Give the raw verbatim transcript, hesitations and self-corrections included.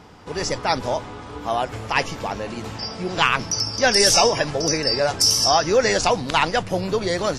嗰啲石單托係嘛，大鐵環嚟練要硬，因為你隻手係武器嚟㗎啦，啊！如果你隻手唔硬，一碰到嘢嗰陣時。